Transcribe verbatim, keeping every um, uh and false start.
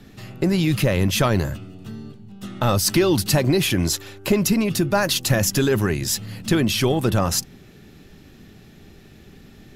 in the U K and China. Our skilled technicians continue to batch test deliveries to ensure that our